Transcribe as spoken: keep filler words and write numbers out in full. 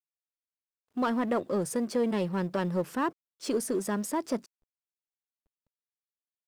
Mọi hoạt động ở sân chơi này hoàn toàn hợp pháp, chịu sự giám sát chặt chẽ.